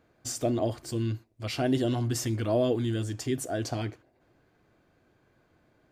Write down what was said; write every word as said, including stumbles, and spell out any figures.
Das ist dann auch so ein wahrscheinlich auch noch ein bisschen grauer Universitätsalltag.